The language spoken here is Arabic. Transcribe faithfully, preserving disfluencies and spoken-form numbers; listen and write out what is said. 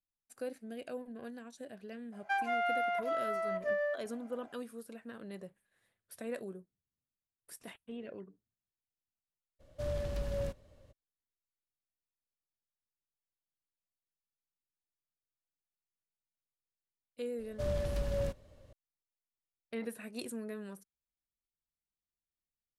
افكار في دماغي اول ما قلنا عشر افلام هابطين وكده، كنت هقول ايظن. قلت ايظن ظلم قوي في وسط اللي احنا قلنا ده. مستحيل اقوله. مستحيل اقوله. ايه رجال مصر؟ انت تحكي اسمه جاي من مصر؟